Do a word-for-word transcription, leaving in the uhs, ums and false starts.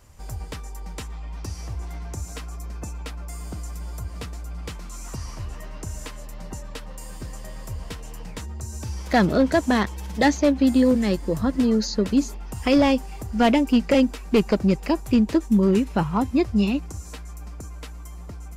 Cảm ơn các bạn đã xem video này của Hot News Showbiz. Hãy like và đăng ký kênh để cập nhật các tin tức mới và hot nhất nhé.